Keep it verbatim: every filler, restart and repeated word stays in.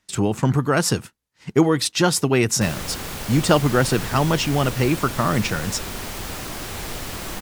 tool from Progressive. It works just the way it sounds. You tell Progressive how much you want to pay for car insurance,